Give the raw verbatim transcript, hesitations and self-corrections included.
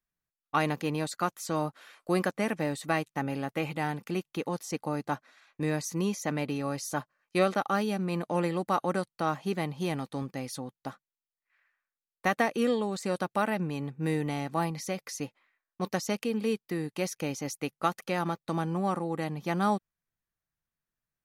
Ainakin jos katsoo, kuinka terveysväittämillä tehdään klikkiotsikoita myös niissä medioissa, joilta aiemmin oli lupa odottaa hiven hienotunteisuutta. Tätä illuusiota paremmin myynee vain seksi, mutta sekin liittyy keskeisesti katkeamattoman nuoruuden ja nauttimisen